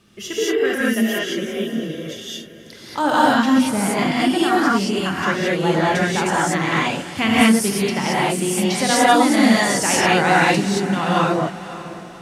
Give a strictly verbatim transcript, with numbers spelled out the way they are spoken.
是不是 person that should speak English? Oh, one hundred percent. And technology after you letter two thousand eight can speak digitizing. So I wasn't a state where I didn't know